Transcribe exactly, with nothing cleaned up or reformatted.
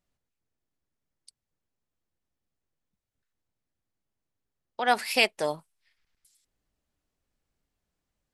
Un objeto.